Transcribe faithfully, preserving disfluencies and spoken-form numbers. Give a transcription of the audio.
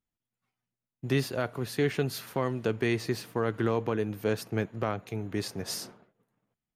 These acquisitions formed the basis for a global investment banking business.